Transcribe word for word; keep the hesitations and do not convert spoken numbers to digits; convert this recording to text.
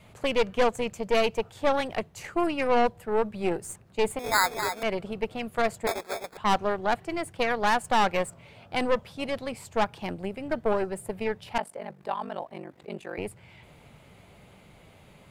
pleaded guilty today to killing a two-year-old through abuse. Jason admitted he became frustrated when the toddler left in his care last August and repeatedly struck him, leaving the boy with severe chest and abdominal injuries.